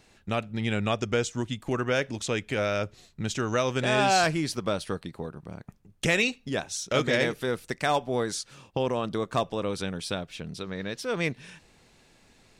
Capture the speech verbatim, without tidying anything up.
Not you know, not the best rookie quarterback. Looks like uh, Mister Irrelevant is. Ah, he's the best rookie quarterback. Kenny? Yes. Okay. I mean, if, if the Cowboys hold on to a couple of those interceptions, I mean, it's. I mean,